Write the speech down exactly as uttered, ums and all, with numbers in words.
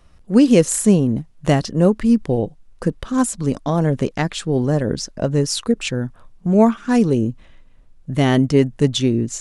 We have seen that no people could possibly honor the actual letters of the Scripture more highly than did the Jews.